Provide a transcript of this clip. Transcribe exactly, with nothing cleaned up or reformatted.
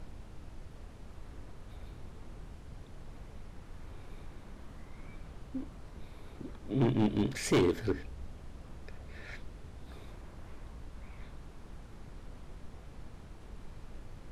Mm, mm, mm, sì, perché